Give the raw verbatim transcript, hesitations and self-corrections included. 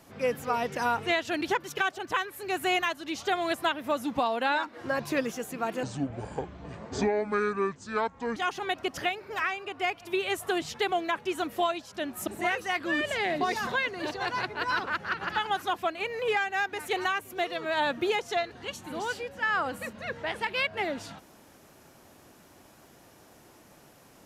Geht's weiter. Sehr schön. Ich habe dich gerade schon tanzen gesehen, also die Stimmung ist nach wie vor super, oder? Ja, natürlich ist sie weiter super. So Mädels, ihr habt euch auch schon mit Getränken eingedeckt. Wie ist durch Stimmung nach diesem feuchten Sommer? Sehr, sehr gut. Feuchtfröhlich, oder? Genau. Jetzt machen wir uns noch von innen hier, ne? Ein bisschen nass mit dem äh, Bierchen. Richtig. So sieht's aus. Besser geht nicht.